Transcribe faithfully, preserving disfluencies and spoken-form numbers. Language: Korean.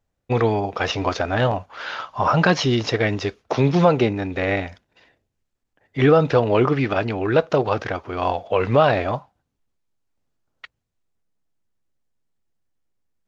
으로 가신 거잖아요. 어, 한 가지 제가 이제 궁금한 게 있는데, 일반 병 월급이 많이 올랐다고 하더라고요. 얼마예요?